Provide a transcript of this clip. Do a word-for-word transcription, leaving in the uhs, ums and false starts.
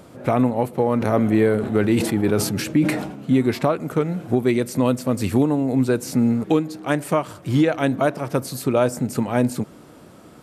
Planung aufbauend haben wir überlegt, wie wir das im Spiek hier gestalten können, wo wir jetzt neunundzwanzig Wohnungen umsetzen und einfach hier einen Beitrag dazu zu leisten, zum einen zum